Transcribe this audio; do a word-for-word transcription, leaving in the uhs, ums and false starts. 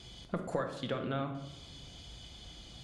Of course you don't know.